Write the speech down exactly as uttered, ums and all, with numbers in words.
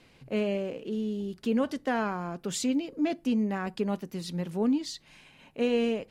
ε, η κοινότητα Τοσίνη με την α, κοινότητα της Μερβούνης. Ε,